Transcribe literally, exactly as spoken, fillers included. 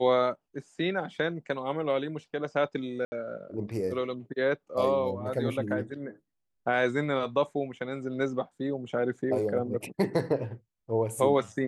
هو الصين عشان كانوا عملوا عليه مشكله ساعه الاولمبياد الاولمبياد اه أيوة. وقعد يقول لك عايزين عايزين ننضفه ومش هننزل نسبح فيه ومش عارف ايه والكلام ده. أيوة. هو الصين هو الصين